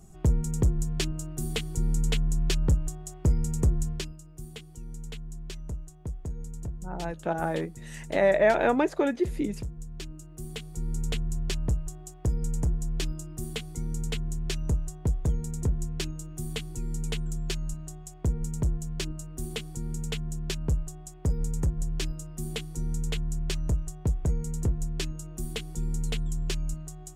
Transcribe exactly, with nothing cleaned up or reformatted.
Ah, tá. É, é é uma escolha difícil.